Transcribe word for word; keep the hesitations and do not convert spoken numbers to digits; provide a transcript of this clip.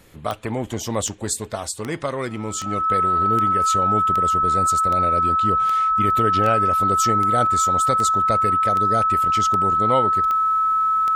Batte molto insomma su questo tasto le parole di Monsignor Perego, che noi ringraziamo molto per la sua presenza stamane a Radio Anch'io, direttore generale della Fondazione Migrante. Sono state ascoltate Riccardo Gatti e Francesco Borgonovo, che